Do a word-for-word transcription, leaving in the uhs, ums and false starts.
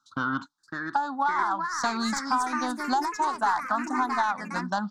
Food. Food. Oh wow! So he's kind of left like that, gone to hang out with them, then